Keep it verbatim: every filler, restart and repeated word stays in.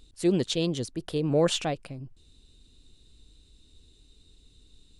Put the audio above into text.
Soon the changes became more striking.